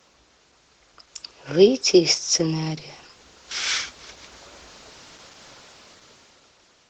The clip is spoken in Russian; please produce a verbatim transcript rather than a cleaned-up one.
выйти из сценария